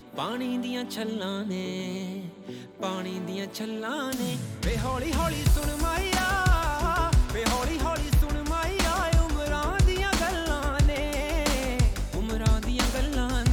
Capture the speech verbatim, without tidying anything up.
पानी दियां छल्लां ने पानी दियां छल्लां ने वे हौली हौली सुन माहिया वे हौली हौली सुन माहिया उमरां दियां गल्लां ने उमरां दियां गल्लां